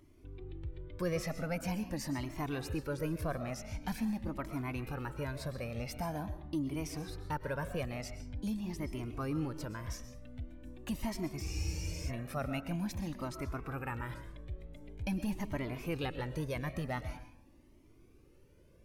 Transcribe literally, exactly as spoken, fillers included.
Puedes aprovechar y personalizar los tipos de informes a fin de proporcionar información sobre el estado, ingresos, aprobaciones, líneas de tiempo y mucho más. Quizás necesites un informe que muestre el coste por programa. Empieza por elegir la plantilla nativa